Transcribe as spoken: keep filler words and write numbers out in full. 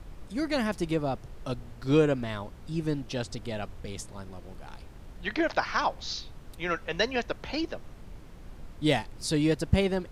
you're going to have to give up a good amount, even just to get a baseline level guy. You're giving up the house, you know, and then you have to pay them. Yeah, so you have to pay them,